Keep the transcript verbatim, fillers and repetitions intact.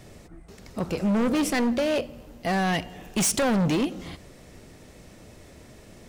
Okay, movies అంటే ఇష్టం ఉంది.